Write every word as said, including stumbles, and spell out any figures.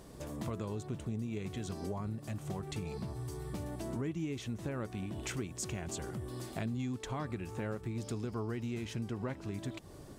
for those between the ages of one and fourteen. Radiation therapy treats cancer, and new targeted therapies deliver radiation directly to cancer.